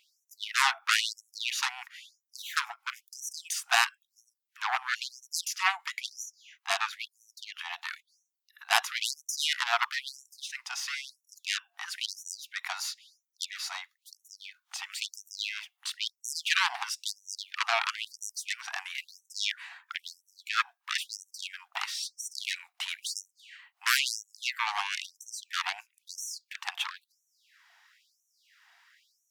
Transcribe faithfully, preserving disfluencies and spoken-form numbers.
you know, by using words that no one really needs to know, because that is what you're going to do. That's what you're going to have a big thing to see is because obviously it seems you you know has about things and the you got you base young teams nice you go away potentially.